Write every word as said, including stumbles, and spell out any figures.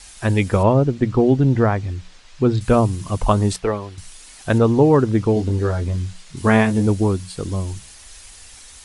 And the god of the golden dragon was dumb upon his throne, and the lord of the golden dragon ran in the woods alone.